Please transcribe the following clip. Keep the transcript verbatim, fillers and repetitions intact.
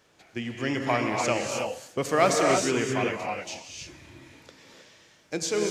that you bring upon yourself. But for us, it was really a product. And so